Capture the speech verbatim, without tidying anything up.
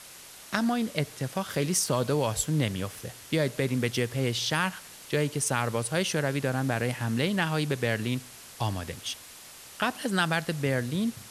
اما این اتفاق خیلی ساده و آسون نمیفته. بیایید بریم به جبهه شرق، جایی که سربازهای شوروی دارن برای حمله نهایی به برلین آماده میشن. قبل از نبرد برلین